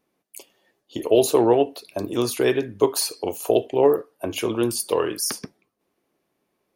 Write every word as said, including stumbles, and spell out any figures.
He also wrote and illustrated books of folklore and children's stories.